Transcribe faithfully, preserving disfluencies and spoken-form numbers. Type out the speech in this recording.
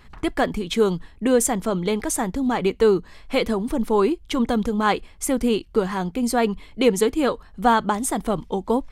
tiếp cận thị trường, đưa sản phẩm lên các sàn thương mại điện tử, hệ thống phân phối, trung tâm thương mại, siêu thị, cửa hàng kinh doanh, điểm giới thiệu và bán sản phẩm ô cốp.